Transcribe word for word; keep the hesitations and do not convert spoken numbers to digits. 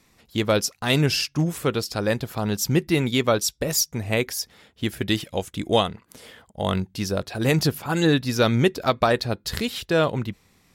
jeweils eine Stufe des Talente-Funnels mit den jeweils besten Hacks hier für dich auf die Ohren. Und dieser Talente-Funnel, dieser Mitarbeiter-Trichter, um die